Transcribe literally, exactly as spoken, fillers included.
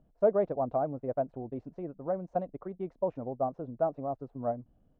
So great at one time was the offence to all decency that the Roman Senate decreed the expulsion of all dancers and dancing masters from Rome.